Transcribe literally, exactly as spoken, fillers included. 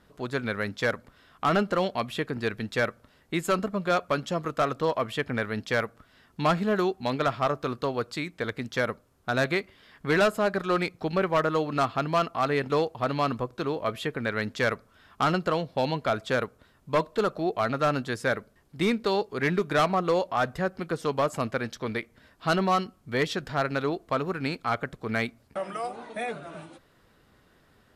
పూజలు నిర్వహించారు. అనంతరం అభిషేకం జరిపించారు. ఈ సందర్భంగా పంచామృతాలతో అభిషేకం నిర్వహించారు. మహిళలు మంగళహారతులతో వచ్చి తిలకించారు. అలాగే విళాసాగర్లోని కుమ్మరివాడలో ఉన్న హనుమాన్ ఆలయంలో హనుమాన్ భక్తులు అభిషేకం నిర్వహించారు. అనంతరం హోమం కాల్చారు. భక్తులకు అన్నదానం చేశారు. దీంతో రెండు గ్రామాల్లో ఆధ్యాత్మిక శోభ సంతరించుకుంది. హనుమాన్ వేషధారణలు పలువురిని ఆకట్టుకున్నాయి.